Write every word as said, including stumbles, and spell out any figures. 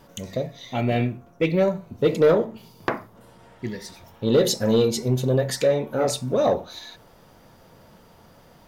Okay. And then Big Nil. Big Nil. He lives as well. He lives, and he's in for the next game as well.